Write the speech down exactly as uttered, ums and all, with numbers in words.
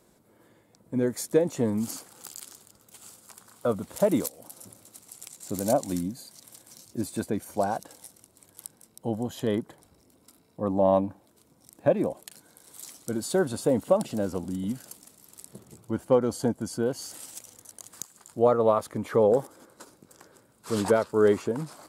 and they're extensions of the petiole. So they're not leaves. It's just a flat, oval-shaped or long petiole. But it serves the same function as a leaf with photosynthesis, water loss control from evaporation,